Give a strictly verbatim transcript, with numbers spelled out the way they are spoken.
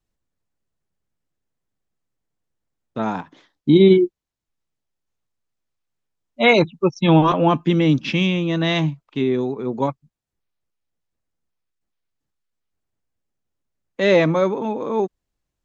Tá. E é tipo assim, uma, uma pimentinha, né? Porque eu, eu gosto. É, mas eu,